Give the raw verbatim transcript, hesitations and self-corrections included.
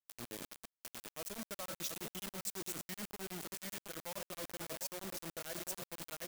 Als Unterlage steht Ihnen zur Verfügung der Wortlautomation von dreizehn von